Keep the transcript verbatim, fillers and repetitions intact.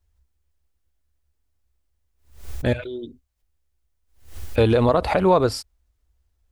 ال- الامارات حلوه بس